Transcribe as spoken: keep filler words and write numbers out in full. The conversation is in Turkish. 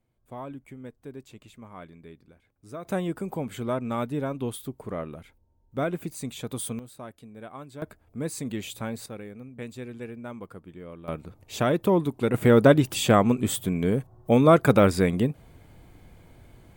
Faal hükümette de çekişme halindeydiler. Zaten yakın komşular nadiren dostluk kurarlar. Berlifitzing şatosunun sakinleri ancak Messingerstein sarayının pencerelerinden bakabiliyorlardı. Şahit oldukları feodal ihtişamın üstünlüğü, onlar kadar zengin,